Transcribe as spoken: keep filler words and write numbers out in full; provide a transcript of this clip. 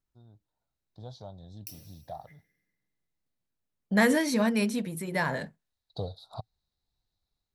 比较喜欢年纪比自己大的。男生喜欢年纪比自己大的。对，好，